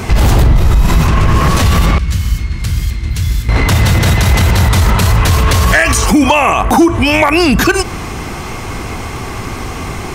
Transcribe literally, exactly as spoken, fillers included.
Exhuma ขุดมันขึ้น